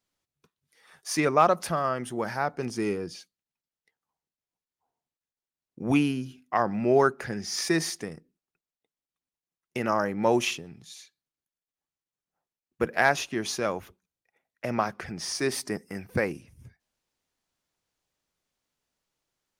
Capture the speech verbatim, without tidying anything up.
See, a lot of times what happens is we are more consistent in our emotions. But ask yourself, am I consistent in faith?